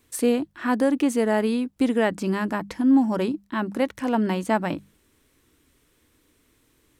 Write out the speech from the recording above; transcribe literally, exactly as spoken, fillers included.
से हादोर गेजेरारि बिरग्रा दिङा गाथोन महरै आपग्रेद खालामनाय जाबाय।